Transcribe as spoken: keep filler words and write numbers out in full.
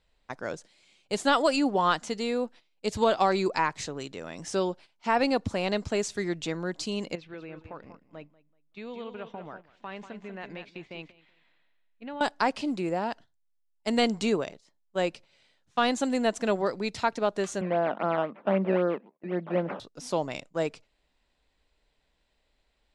macros. It's not what you want to do. It's what are you actually doing? So having a plan in place for your gym routine is really important. Like, do a little bit of homework. Find something that makes you think, you know what, I can do that, and then do it. Like, find something that's going to work. We talked about this in the um, find your, your gym soulmate. Like,